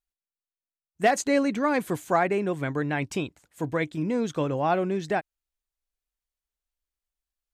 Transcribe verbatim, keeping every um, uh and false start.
That's Daily Drive for Friday, November nineteenth. For breaking news, go to auto news dot com.